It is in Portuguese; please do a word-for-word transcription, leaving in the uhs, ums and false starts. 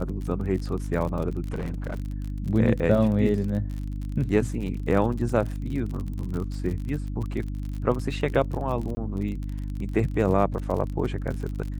usando rede social na hora do treino, cara. Bonitão é, é ele, né? E assim, é um desafio no, no meu serviço, porque para você chegar para um aluno e interpelar, para falar, poxa, cara, você tá,